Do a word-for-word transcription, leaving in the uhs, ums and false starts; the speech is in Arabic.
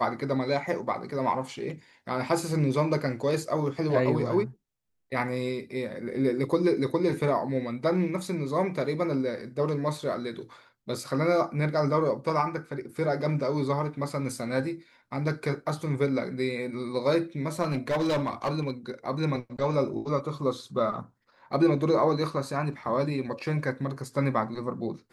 بعد كده ملاحق، وبعد كده معرفش ايه. يعني حاسس ان النظام ده كان كويس قوي، حلو قوي قوي. ايوه. يعني ل- لكل لكل الفرق عموما، ده نفس النظام تقريبا اللي الدوري المصري قلده. بس خلينا نرجع لدوري الابطال. عندك فريق فرقه جامده قوي ظهرت مثلا السنه دي. عندك استون فيلا دي لغايه مثلا الجوله ما قبل ما الج- قبل ما الجوله الاولى تخلص ب... قبل ما الدور الاول يخلص يعني بحوالي ماتشين كانت مركز تاني بعد ليفربول.